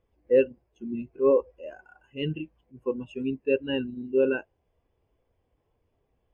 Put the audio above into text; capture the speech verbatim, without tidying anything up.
Er suministró a Heinrich información interna del mundo de la